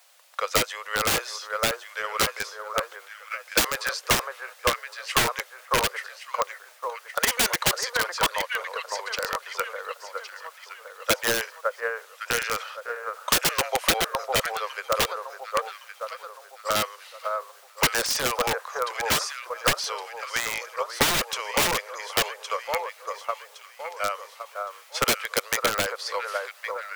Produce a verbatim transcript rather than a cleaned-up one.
Cause as you would realize, you would realize there would have been damages done, damages throughout the country, and even in the constituency of North York, which I represent, that there, there's a, quite a number of folk that would have been done, um, but there's still work to be done. So we look forward to having these roads done, um, so that we can make the lives of